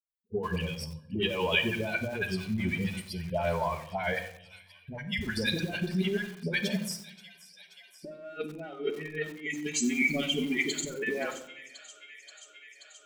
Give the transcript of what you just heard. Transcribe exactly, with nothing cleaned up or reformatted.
organism. You know, like that, that is a really interesting dialogue. I, have you presented that to me by chance? Uh, no, it, it, it's literally much of it.